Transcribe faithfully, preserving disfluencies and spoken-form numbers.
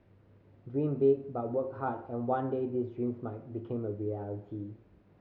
dream big but work hard and one day these dreams might become a reality